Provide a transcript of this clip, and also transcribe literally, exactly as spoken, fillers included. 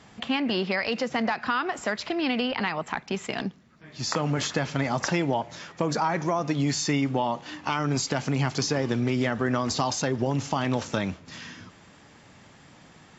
Can be here. H S N dot com, search community, and I will talk to you soon. Thank you so much, Stephanie. I'll tell you what, folks, I'd rather you see what Aaron and Stephanie have to say than me yabbering on, so I'll say one final thing.